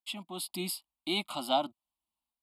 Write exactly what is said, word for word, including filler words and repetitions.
एकशे पस्तीस, एक हजार